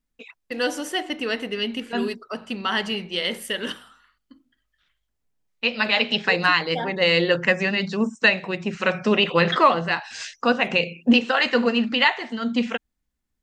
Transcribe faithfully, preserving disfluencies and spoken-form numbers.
Non so se effettivamente diventi Non- fluido o ti immagini di esserlo. E magari ti fai male, quella è l'occasione giusta in cui ti fratturi qualcosa, cosa che di solito con il Pilates non ti fratturi.